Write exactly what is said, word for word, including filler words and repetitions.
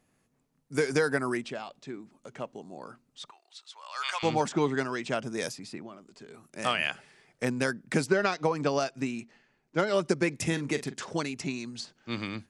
they're, they're going to reach out to a couple more schools as well, or a couple mm-hmm. more schools are going to reach out to the S E C, one of the two. And, oh yeah, and they're because they're not going to let the they're going to let the Big Ten get to twenty teams mm-hmm.